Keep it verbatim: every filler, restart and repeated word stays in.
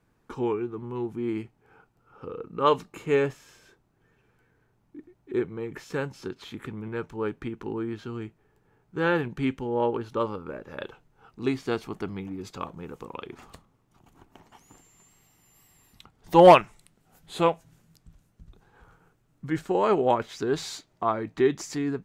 quoting the movie uh, Love Kiss, it makes sense that she can manipulate people easily. That and people always love a redhead. At least that's what the media's taught me to believe. Thorn. So, before I watched this, I did see the